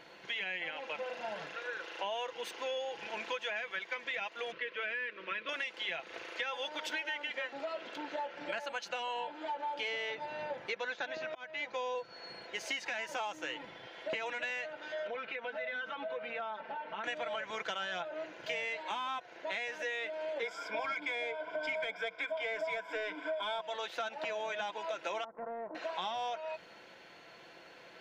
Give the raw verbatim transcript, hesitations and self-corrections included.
भी आए यहाँ पर और उसको उनको जो है वेलकम भी आप लोगों के जो है नुमाइंदों ने किया, क्या वो कुछ नहीं देखे गए? मैं समझता हूँ कि ये बलूचिस्तान नेशनल पार्टी को इस चीज़ का एहसास है कि उन्होंने मुल्क के वज़ीर आज़म को भी यहाँ आने पर मजबूर कराया कि आप एज ए इस मुल्क के चीफ एग्जीक्यूटिव की हैसियत से आप बलूचिस्तान के वो इलाकों का दौरा करें और